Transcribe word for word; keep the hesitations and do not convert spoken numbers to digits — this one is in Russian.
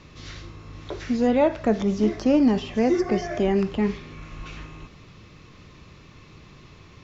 зарядка для детей на шведской стенке